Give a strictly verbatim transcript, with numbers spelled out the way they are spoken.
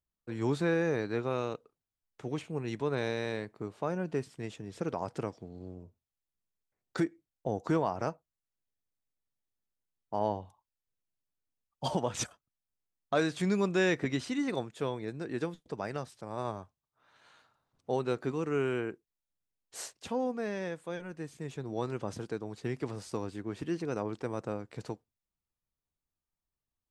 요새 내가 보고 싶은 거는 이번에 그 파이널 데스티네이션이 새로 나왔더라고. 그, 어, 그 영화 알아? 어, 어, 맞아. 아, 이제 죽는 건데 그게 시리즈가 엄청 옛날, 예전부터 많이 나왔었잖아. 어, 내가 그거를 처음에 파이널 데스티네이션 일을 봤을 때 너무 재밌게 봤었어가지고 시리즈가 나올 때마다 계속,